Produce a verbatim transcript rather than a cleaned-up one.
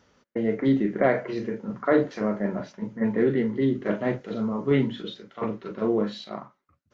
Meie giidid rääkisid, et nad kaitsevad ennast ning nende ülim liider näitas oma võimsust, et vallutada U S A.